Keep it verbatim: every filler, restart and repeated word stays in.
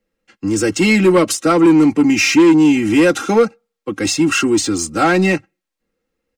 незатейливо обставленном помещении ветхого, покосившегося здания,